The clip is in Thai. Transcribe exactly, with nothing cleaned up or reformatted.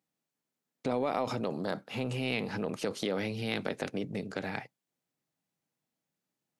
เราว่าเอาขนมแบบแห้งๆขนมเคี้ยวๆแห้งๆไปสักนิดหนึ่งก็ได้